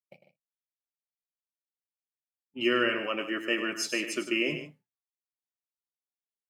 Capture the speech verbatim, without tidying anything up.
You're in one of your favorite states of being?